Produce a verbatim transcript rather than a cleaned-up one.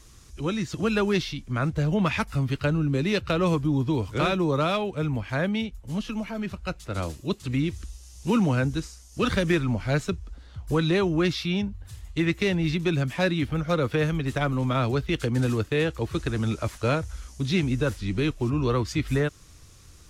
ولا واشي معناتها هما حقهم في قانون الماليه قالوها بوضوح، قالوا راو المحامي ومش المحامي فقط، راو والطبيب والمهندس والخبير المحاسب ولاو واشين اذا كان يجيب لهم حريف من حرفاهم اللي يتعاملوا معاه وثيقه من الوثائق او فكره من الافكار وتجيهم اداره جبايه يقولوا له راهو سي فلان